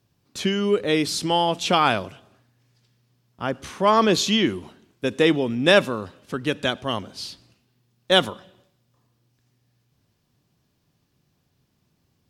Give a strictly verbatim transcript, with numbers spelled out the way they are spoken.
to a small child, I promise you that they will never forget that promise, ever.